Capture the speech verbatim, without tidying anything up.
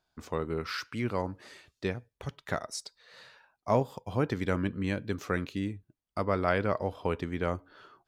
Folge Spielraum, der Podcast. Auch heute wieder mit mir, dem Frankie, aber leider auch heute wieder